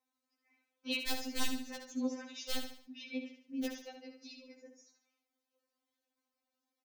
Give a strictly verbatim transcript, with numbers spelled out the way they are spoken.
Dem nationalen Gesetz muss an die Stadt Venedig Widerstand entgegengesetzt werden.